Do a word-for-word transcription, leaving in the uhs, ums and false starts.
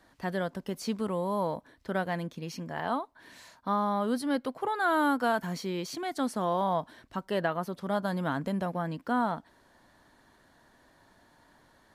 다들 어떻게 집으로 돌아가는 길이신가요? 어, 요즘에 또 코로나가 다시 심해져서 밖에 나가서 돌아다니면 안 된다고 하니까